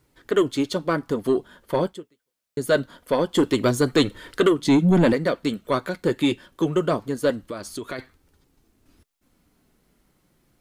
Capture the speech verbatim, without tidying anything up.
các đồng chí trong Ban Thường vụ, Phó Chủ tịch Nhân dân, Phó Chủ tịch Ban dân tỉnh, các đồng chí nguyên là lãnh đạo tỉnh qua các thời kỳ cùng đông đảo nhân dân và du khách.